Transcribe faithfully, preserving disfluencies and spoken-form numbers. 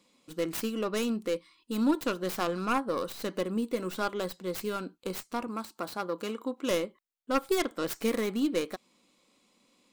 del siglo veinte y muchos desalmados se permiten usar la expresión estar más pasado que el cuplé, lo cierto es que revive